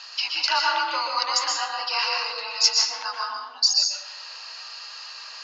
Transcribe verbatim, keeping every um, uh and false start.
که میتوانید به عنوان سند نگه دارید توی سیستم مناسب.